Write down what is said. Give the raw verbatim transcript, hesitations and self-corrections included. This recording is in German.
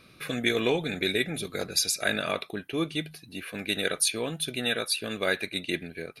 von Biologen belegen sogar, dass es eine Art Kultur gibt, die von Generation zu Generation weitergegeben wird.